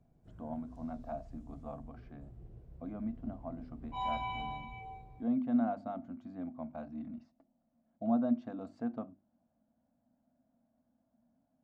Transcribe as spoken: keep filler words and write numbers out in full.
دعا میکنن تاثیرگذار باشه، آیا میتونه حالش رو بهتر کنه یا اینکه نه اصلا همچون چیزی امکان پذیر نیست. اومدن چهل و سه تا